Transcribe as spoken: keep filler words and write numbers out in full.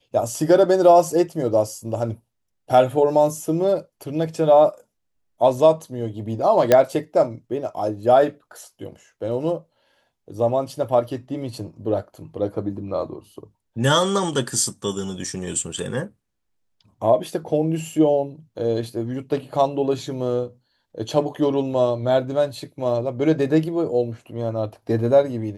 Ya sigara beni rahatsız etmiyordu aslında. Hani performansımı tırnak içine ra- azaltmıyor gibiydi ama gerçekten beni acayip kısıtlıyormuş. Ben onu zaman içinde fark ettiğim için bıraktım. Bırakabildim daha doğrusu. Ne anlamda kısıtladığını düşünüyorsun seni? Abi işte kondisyon, e, işte vücuttaki kan dolaşımı, e, çabuk yorulma, merdiven çıkma. Lan böyle dede gibi olmuştum yani artık. Dedeler gibiydi